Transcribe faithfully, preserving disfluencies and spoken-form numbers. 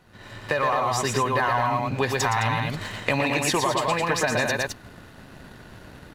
that'll obviously go down with time. And when it gets to about twenty percent, that's